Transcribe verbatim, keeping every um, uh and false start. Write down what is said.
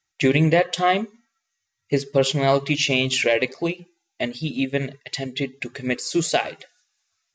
During that time, his personality changed radically, and he even attempted to commit suicide.